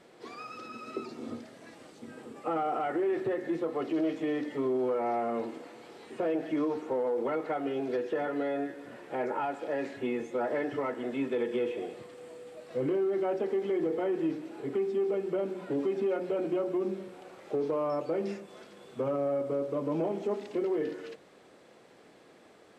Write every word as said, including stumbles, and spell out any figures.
Uh, I really take this opportunity to uh, thank you for welcoming the chairman and us as his uh, entourage in this delegation.